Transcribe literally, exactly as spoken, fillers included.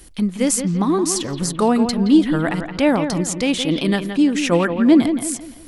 And this monster was going to meet her at Darrelton Station in a few short minutes.